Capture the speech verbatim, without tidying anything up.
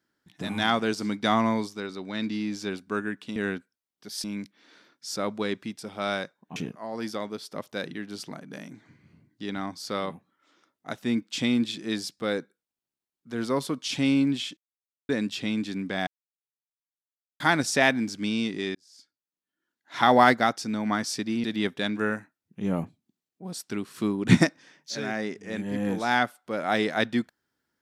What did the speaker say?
And now there's a McDonald's, there's a Wendy's, there's Burger King, or the seeing Subway, Pizza Hut, Shit. all these other stuff that you're just like, dang, you know. So I think change is, but there's also change and change in bad. Kind of saddens me is how I got to know my city, city of Denver. Yeah, was through food, and I and yes. people laugh, but I I do.